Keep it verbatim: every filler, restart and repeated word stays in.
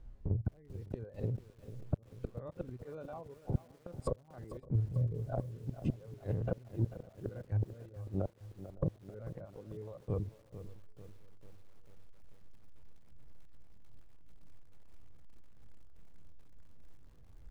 حاجة زي كده يعني. جربت قبل كده لعبة بصراحة عجبتني يعني، لعبة كتير أوي يعني. مش عارف أنت تدركها هواية ولا تدركها تضييع وقت ولا